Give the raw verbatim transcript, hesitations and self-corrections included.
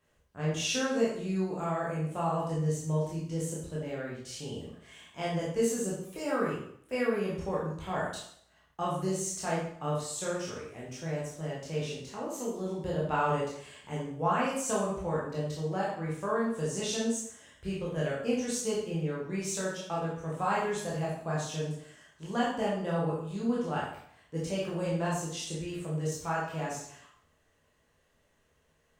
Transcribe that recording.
I'm sure that you are involved in this multidisciplinary team and that this is a very, very important part of this type of surgery and transplantation. Tell us a little bit about it and why it's so important, and to let referring physicians, people that are interested in your research, other providers that have questions, let them know what you would like the takeaway message to be from this podcast.